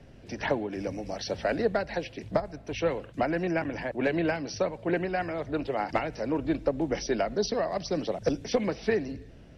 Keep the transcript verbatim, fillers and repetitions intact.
تتحول الى ممارسه فعليه بعد حاجتين، بعد التشاور مع الامين العام الحالي والامين العام السابق والامين العام اللي خدمت معاه، معناتها نور الدين الطبوبي، حسين العباسي وعبد السلام مشرع. ثم الثاني